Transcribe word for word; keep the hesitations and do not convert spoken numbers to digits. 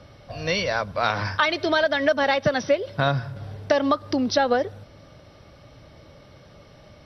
नाही. आणि तुम्हाला दंड भरायचा नसेल तर मग तुमच्यावर